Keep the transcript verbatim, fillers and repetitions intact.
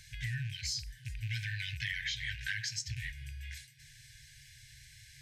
regardless of whether or not they actually have access to me.